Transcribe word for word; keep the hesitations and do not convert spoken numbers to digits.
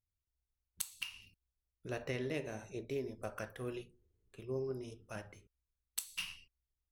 Latel lega i dini pa katoli kilwongo ni padi.